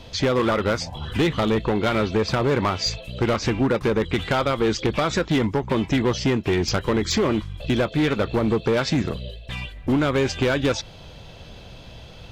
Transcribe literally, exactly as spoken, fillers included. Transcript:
demasiado largas, déjale con ganas de saber más, pero asegúrate de que cada vez que pase tiempo contigo siente esa conexión, y la pierda cuando te has ido. Una vez que hayas